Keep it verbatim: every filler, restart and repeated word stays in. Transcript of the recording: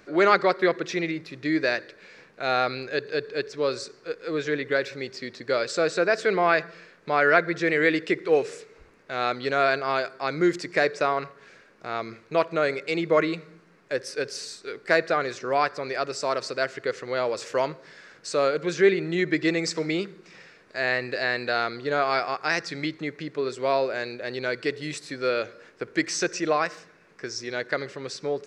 When I got the opportunity to do that, um, it, it, it was it was really great for me to to go. So so that's when my my rugby journey really kicked off. Um, you know, and I, I moved to Cape Town, um, not knowing anybody. It's it's Cape Town is right on the other side of South Africa from where I was from. So it was really new beginnings for me, and and um, you know I, I had to meet new people as well, and and you know get used to the the big city life, because you know coming from a small